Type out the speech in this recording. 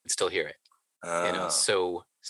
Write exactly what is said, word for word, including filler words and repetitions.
still hear it. Uh, you know, so